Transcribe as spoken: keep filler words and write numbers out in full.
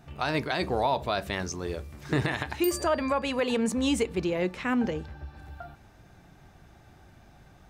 I think I think we're all probably fans of Leo. Who starred in Robbie Williams' music video, Candy?